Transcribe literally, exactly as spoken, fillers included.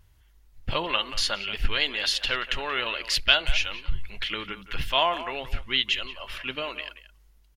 Poland's and Lithuania's territorial expansion included the far north region of Livonia.